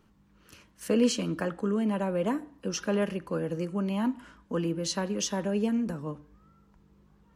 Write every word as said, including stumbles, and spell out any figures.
Felixen kalkuluen arabera, Euskal Herriko erdigunean Olibesario saroian dago.